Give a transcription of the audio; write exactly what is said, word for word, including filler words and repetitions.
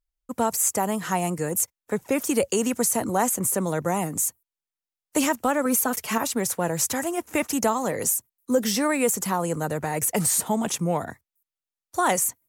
Scoop up stunning high-end goods for fifty to eighty percent less than similar brands. They have buttery soft cashmere sweaters starting at fifty dollars, luxurious Italian leather bags, and so much more. Plus,